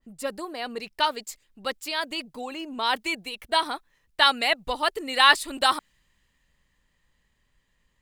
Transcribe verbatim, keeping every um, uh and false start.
ਜਦੋਂ ਮੈਂ ਅਮਰੀਕਾ ਵਿੱਚ ਬੱਚਿਆਂ ਦੇ ਗੋਲੀ ਮਾਰਦੇ ਦੇਖਦਾ ਹਾਂ ਤਾਂ ਮੈਂ ਬਹੁਤ ਨਿਰਾਸ਼ ਹੁੰਦਾ ਹਾਂ।